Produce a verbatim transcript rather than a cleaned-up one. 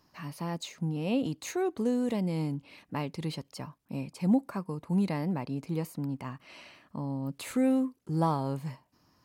가사 중에 이 True Blue라는 말 들으셨죠? 예, 제목하고 동일한 말이 들렸습니다. 어, True Love.